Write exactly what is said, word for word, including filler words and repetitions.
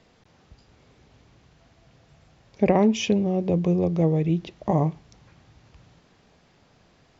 раньше надо было говорить а